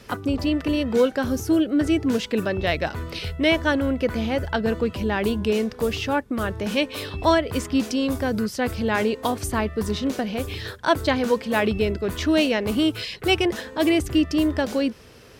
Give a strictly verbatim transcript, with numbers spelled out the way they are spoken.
अपनी टीम के लिए गोल का हसूल मजीद मुश्किल बन जाएगा। नए कानून के तहत अगर कोई खिलाड़ी गेंद को शॉट मारते हैं और इसकी टीम का दूसरा खिलाड़ी ऑफ साइड पोजीशन पर है, अब चाहे वो खिलाड़ी गेंद को छुए या नहीं, लेकिन अगर इसकी टीम का कोई